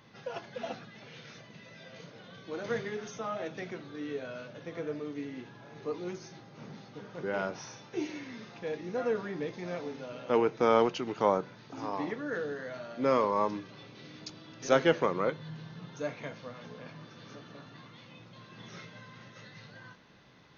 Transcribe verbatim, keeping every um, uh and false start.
Whenever I hear this song, I think of the uh, I think of the movie Footloose. Yes. Okay, you know they're remaking that with uh. Uh, with uh, what should we call it? Is it oh. Bieber or? Uh, no, um. Yeah. Zac Efron, right? Zac Efron.